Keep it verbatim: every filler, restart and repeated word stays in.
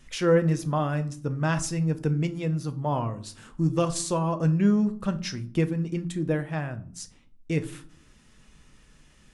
Picture in his mind the massing of the minions of Mars, who thus saw a new country given into their hands, if